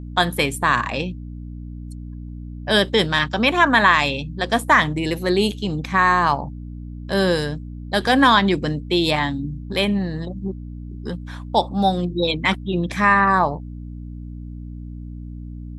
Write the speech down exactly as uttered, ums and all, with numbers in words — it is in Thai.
ตอนสายๆเออตื่นมาก็ไม่ทำอะไรแล้วก็สั่ง Delivery กินข้าวเออแล้วก็นอนอยู่บนเตียงเล่นเล่นมือถือหกโมงเย็นอ่ะกินข้าว